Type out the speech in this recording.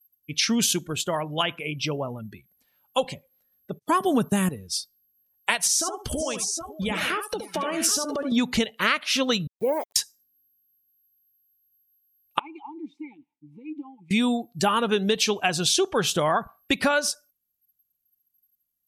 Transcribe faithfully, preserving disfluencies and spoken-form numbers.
a true superstar like a Joel Embiid. Okay, the problem with that is, at some point, you have to find somebody you can actually get. I understand they don't view Donovan Mitchell as a superstar because